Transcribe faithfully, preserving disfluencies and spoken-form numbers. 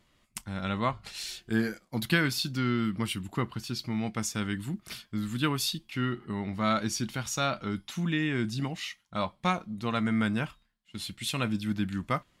à la voir. Et en tout cas aussi de, moi j'ai beaucoup apprécié ce moment passé avec vous. De vous dire aussi que euh, on va essayer de faire ça euh, tous les euh, dimanches. Alors pas dans la même manière. Je sais plus si on l'avait dit au début ou pas.